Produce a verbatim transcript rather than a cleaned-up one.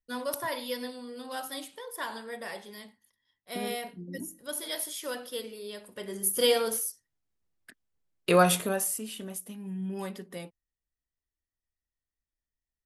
Não gostaria, não, não gosto nem de pensar, na verdade, né? É, mas Uhum. você já assistiu aquele A Culpa é das Estrelas? Eu acho que eu assisti, mas tem muito tempo.